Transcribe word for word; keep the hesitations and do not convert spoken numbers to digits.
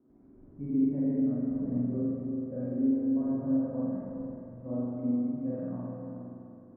He decided not to endorse the new Conservative opponent, George P. Milleronoff.